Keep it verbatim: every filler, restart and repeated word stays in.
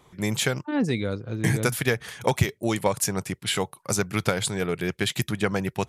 nincsen. Ez igaz, ez igaz. Tehát figyelj, oké, okay, új vakcinatípusok, az egy brutális nagy előrelépés, ki tudja, mennyi